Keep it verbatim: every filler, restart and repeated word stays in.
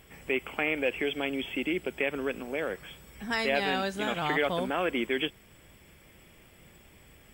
They claim that here's my new C D, but they haven't written the lyrics. I they know, haven't, is you that know, figured awful? out the melody. They're just